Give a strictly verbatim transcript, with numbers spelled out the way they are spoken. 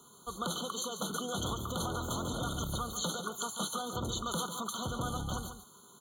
Man kennt dich als Bediener, trotzdem war das heute achtundzwanzig. Wenn uns das doch langsam nicht mehr sagt, von keinem anerkannt.